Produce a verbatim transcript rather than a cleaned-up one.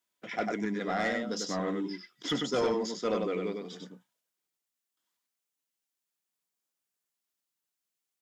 حد من اللي معايا بس ما عملوش مستوى نص ثلاث درجات اصلا.